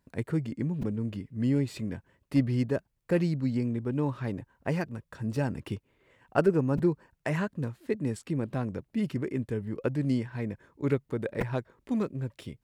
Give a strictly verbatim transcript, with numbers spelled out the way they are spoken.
ꯑꯩꯈꯣꯏꯒꯤ ꯏꯃꯨꯡ ꯃꯅꯨꯡꯒꯤ ꯃꯤꯑꯣꯏꯁꯤꯡꯅ ꯇꯤ ꯚꯤ ꯗ ꯀꯔꯤꯕꯨ ꯌꯦꯡꯂꯤꯕꯅꯣ ꯍꯥꯏꯅ ꯑꯩꯍꯥꯛꯅ ꯈꯟꯖꯥꯟꯅꯈꯤ ꯑꯗꯨꯒ ꯃꯗꯨ ꯑꯩꯍꯥꯛꯅ ꯐꯤꯠꯅꯦꯁꯀꯤ ꯃꯇꯥꯡꯗ ꯄꯤꯈꯤꯕ ꯏꯟꯇꯔꯚ꯭ꯌꯨ ꯑꯗꯨꯅꯤ ꯍꯥꯏꯅ ꯎꯔꯛꯄꯗ ꯑꯩꯍꯥꯛ ꯄꯨꯡꯉꯛ-ꯉꯛꯈꯤ ꯫